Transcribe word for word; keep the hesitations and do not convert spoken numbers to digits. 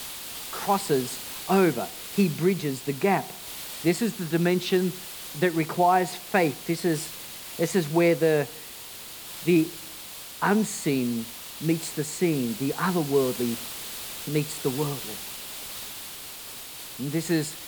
crosses over. He bridges the gap. This is the dimension that requires faith. This is this is where the the unseen meets the seen, the otherworldly meets the worldly. And this is